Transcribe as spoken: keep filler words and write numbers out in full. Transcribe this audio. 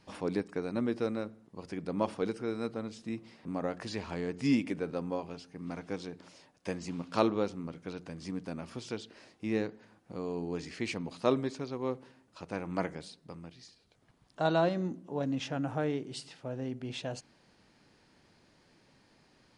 فعالیت کردن نمیتونه. وقتی که دماغ فعالیت کردن نتونستی، مراکز حیاتی که در دماغ است که مرکز تنظیم قلب است، مرکز تنظیم تنفس است، این وظیفهش مختل میسازه و خطر مرگ است به مریض. علائم و نشانه های استفاده بیش از